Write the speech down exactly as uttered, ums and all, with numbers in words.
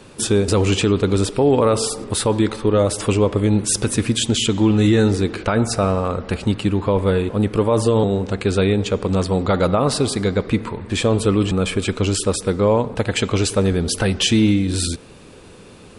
założycielu tego zespołu oraz osobie, która stworzyła pewien specyficzny, szczególny język tańca, techniki ruchowej. Oni prowadzą takie zajęcia pod nazwą Gaga Dancers i Gaga People. Tysiące ludzi na świecie korzysta z tego, tak jak się korzysta, nie wiem, z tai chi, z